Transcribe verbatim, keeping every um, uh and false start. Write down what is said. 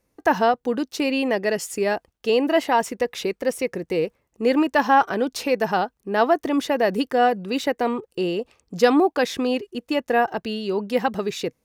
अतः पुडुच्चेरी नगरस्य केन्द्रशासितक्षेत्रस्य कृते निर्मितः अनुच्छेदः नवत्रिंशदधिक द्विशतं ए जम्मू कश्मीर् इत्यत्र अपि योग्यः भविष्यति।